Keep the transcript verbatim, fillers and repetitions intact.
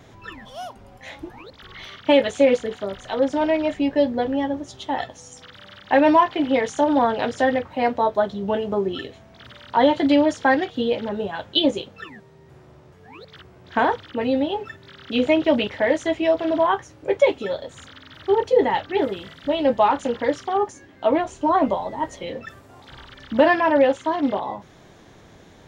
Hey, but seriously, folks, I was wondering if you could let me out of this chest. I've been locked in here so long, I'm starting to cramp up like you wouldn't believe. All you have to do is find the key and let me out. Easy. Huh? What do you mean? Do you think you'll be cursed if you open the box? Ridiculous. Who would do that, really? Wait in a box and curse folks? A real slime ball, that's who. But I'm not a real slime ball.